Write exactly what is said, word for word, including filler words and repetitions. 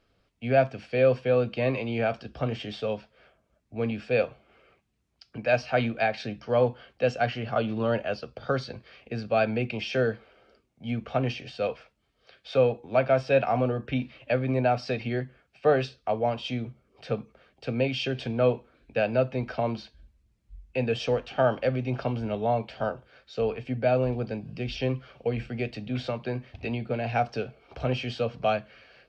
You have to fail, fail again, and you have to punish yourself when you fail. That's how you actually grow. That's actually how you learn as a person, is by making sure you punish yourself. So like I said, I'm going to repeat everything I've said here. First, I want you to, to make sure to note that nothing comes in the short term. Everything comes in the long term. So if you're battling with an addiction or you forget to do something, then you're going to have to punish yourself by